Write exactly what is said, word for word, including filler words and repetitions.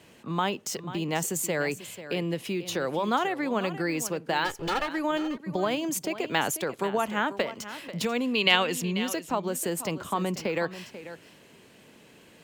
might be necessary in the future. Well, not everyone agrees with that. Not everyone blames Ticketmaster for what happened. Joining me now is music publicist and commentator